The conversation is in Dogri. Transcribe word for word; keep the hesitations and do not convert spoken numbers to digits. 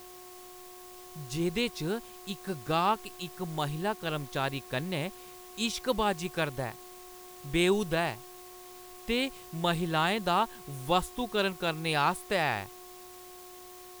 जेह्दे च इक गाह्क इक महिला कर्मचारी कन्नै इश्कबाजी करदा ऐ, बेहूदा ऐ ते महिलाएं दा वस्तुकरण करने आस्तै ऐ।